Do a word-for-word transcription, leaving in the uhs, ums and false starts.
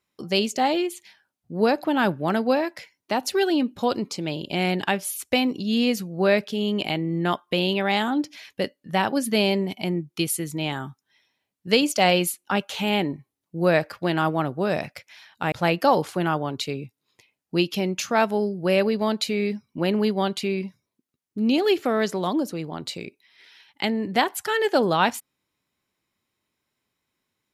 these days, work when I want to work, that's really important to me. And I've spent years working and not being around, but that was then and this is now. These days, I can work when I want to work. I play golf when I want to. We can travel where we want to, when we want to, nearly for as long as we want to. And that's kind of the life